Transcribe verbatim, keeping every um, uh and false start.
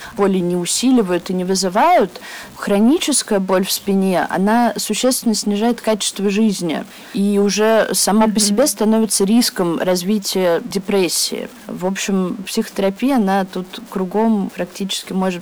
боли не усиливают и не вызывают, хроническая боль в спине, она существенно снижает качество жизни и уже сама mm-hmm. по себе становится риском развития депрессии. В общем, психотерапия, она тут кругом практически может